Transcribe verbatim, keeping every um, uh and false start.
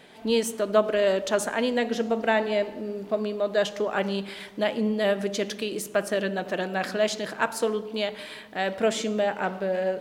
Nie jest to dobry czas ani na grzybobranie pomimo deszczu, ani na inne wycieczki i spacery na terenach leśnych. Absolutnie prosimy, aby